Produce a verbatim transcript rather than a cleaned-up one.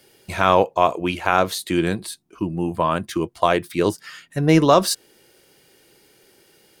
how uh, we have students who move on to applied fields and they love